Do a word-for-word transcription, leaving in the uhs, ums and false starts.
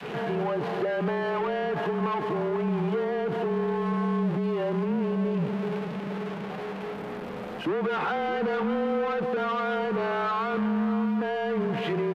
والسماوات مطويات بيمينه سبحانه وتعالى عما يشركون.